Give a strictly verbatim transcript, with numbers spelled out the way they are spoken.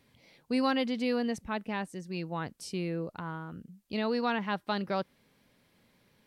we wanted to do in this podcast is we want to, um, you know, we want to have fun girl